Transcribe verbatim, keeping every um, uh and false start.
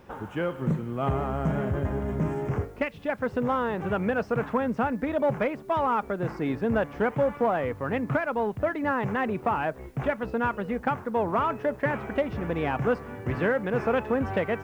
The Jefferson Lines. Catch Jefferson Lines and the Minnesota Twins' unbeatable baseball offer this season, the Triple Play. For an incredible thirty-nine ninety-five, Jefferson offers you comfortable round-trip transportation to Minneapolis, reserve Minnesota Twins tickets,